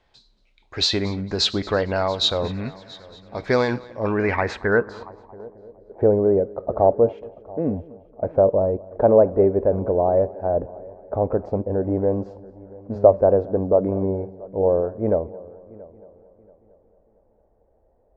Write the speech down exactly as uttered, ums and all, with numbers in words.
proceeding this week right now, so mm-hmm. I'm feeling on really high spirits, feeling really accomplished. Mm. I felt like, kind of like David and Goliath had conquered some inner demons, mm. stuff that has been bugging me, or, you know,